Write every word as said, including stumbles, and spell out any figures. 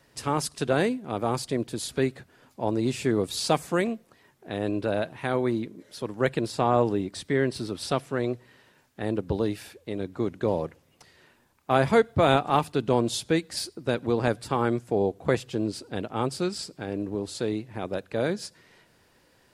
task today. I've asked him to speak on the issue of suffering and uh, how we sort of reconcile the experiences of suffering and a belief in a good God. I hope uh, after Don speaks that we'll have time for questions and answers, and we'll see how that goes.